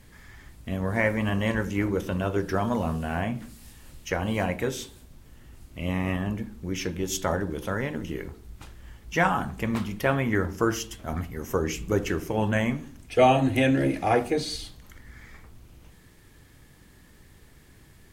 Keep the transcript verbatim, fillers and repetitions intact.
And we're having an interview with another drum alumni, Johnny Ikas, and we shall get started with our interview. John, can you tell me your first, I mean your first, but your full name? John Henry Ikas.